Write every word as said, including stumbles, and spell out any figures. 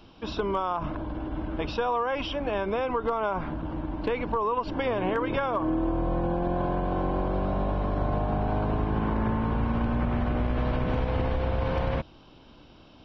Do some uh, acceleration, and then we're going to take it for a little spin. Here we go.